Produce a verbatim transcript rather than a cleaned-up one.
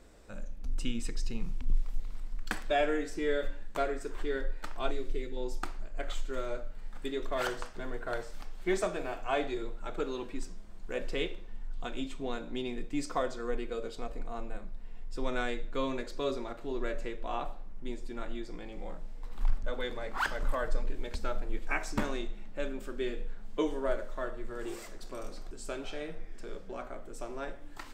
uh, T sixteen. Batteries here, batteries up here, audio cables, extra video cards, memory cards. Here's something that I do. I put a little piece of red tape on each one, meaning that these cards are ready to go, there's nothing on them. So when I go and expose them, I pull the red tape off, it means do not use them anymore. That way my, my cards don't get mixed up and you accidentally, heaven forbid, overwrite a card you've already exposed. The sunshade to block out the sunlight.